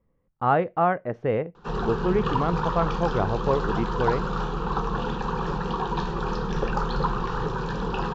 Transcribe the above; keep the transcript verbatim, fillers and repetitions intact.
I R এছে বছৰি কিমান শতাংশ গ্ৰাহকৰ অডিট কৰে?